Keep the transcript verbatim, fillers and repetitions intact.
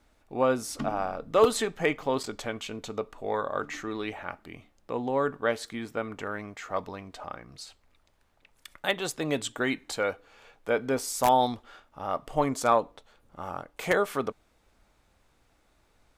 was, uh, "Those who pay close attention to the poor are truly happy. The Lord rescues them during troubling times." I just think it's great to that this psalm uh, points out uh, care for the